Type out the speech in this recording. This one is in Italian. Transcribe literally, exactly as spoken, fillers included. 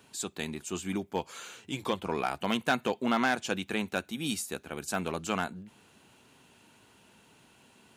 sottende il suo sviluppo incontrollato. Ma intanto una marcia di trenta attivisti attraversando la zona